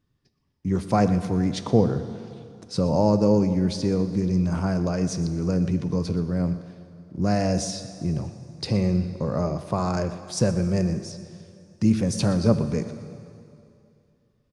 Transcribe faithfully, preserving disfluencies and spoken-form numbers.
you're fighting for each quarter. So although you're still getting the highlights and you're letting people go to the rim, last, you know, ten or uh, five, seven minutes, defense turns up a bit.